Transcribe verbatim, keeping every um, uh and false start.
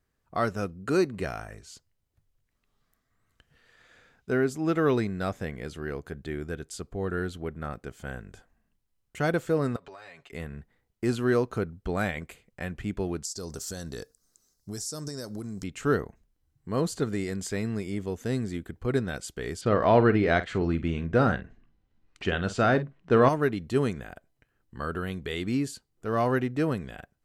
are the good guys. There is literally nothing Israel could do that its supporters would not defend. Try to fill in the blank in Israel could blank and people would still defend it with something that wouldn't be true. Most of the insanely evil things you could put in that space are already actually being done. Genocide? They're already doing that. Murdering babies? They're already doing that.